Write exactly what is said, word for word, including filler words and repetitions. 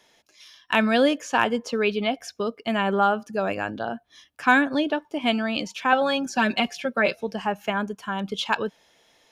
I'm really excited to read your next book, and I loved Going Under. Currently, Doctor Henry is traveling, so I'm extra grateful to have found the time to chat with